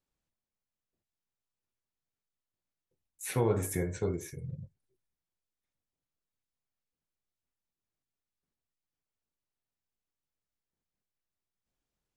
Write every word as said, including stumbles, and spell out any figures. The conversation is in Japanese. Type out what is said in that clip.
そうですよね、そうですよね。